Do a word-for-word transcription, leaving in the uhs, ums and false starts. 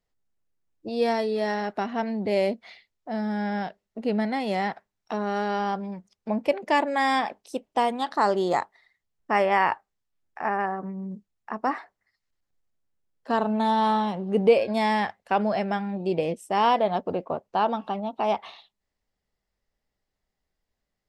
Iya iya, paham deh. Eee, gimana ya, mmm, mungkin karena kitanya kali ya, kayak, mmm, apa, karena gedenya kamu emang di desa dan aku di kota, makanya kayak